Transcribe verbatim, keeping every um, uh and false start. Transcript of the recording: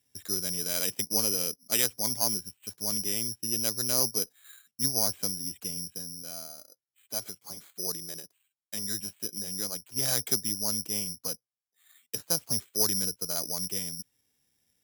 disagree with any of that. I think one of the, I guess one problem is it's just one game, so you never know, but you watch some of these games and uh, Steph is playing forty minutes, and you're just sitting there and you're like, yeah, it could be one game, but if Steph's playing forty minutes of that one game,